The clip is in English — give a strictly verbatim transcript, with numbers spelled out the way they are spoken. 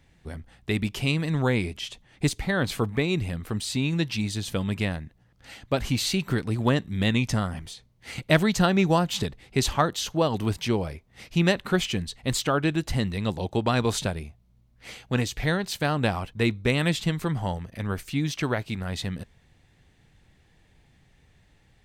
him, they became enraged. His parents forbade him from seeing the Jesus film again. But he secretly went many times. Every time he watched it, his heart swelled with joy. He met Christians and started attending a local Bible study. When his parents found out, they banished him from home and refused to recognize him